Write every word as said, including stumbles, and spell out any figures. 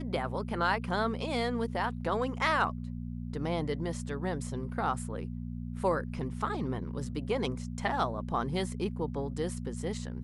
the devil can I come in without going out?" demanded Mister Remsen crossly, for confinement was beginning to tell upon his equable disposition.